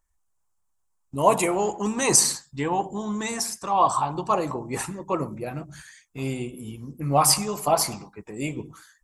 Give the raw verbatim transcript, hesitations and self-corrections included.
No, llevo un mes, llevo un mes trabajando para el gobierno colombiano, eh, y no ha sido fácil, lo que te digo.